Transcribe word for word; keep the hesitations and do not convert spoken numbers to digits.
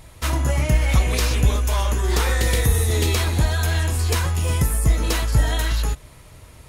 I wish you were born away.